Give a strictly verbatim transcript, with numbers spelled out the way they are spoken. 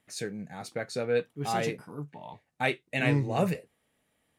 certain aspects of it. It was such I, a curveball. I and mm-hmm. I love it.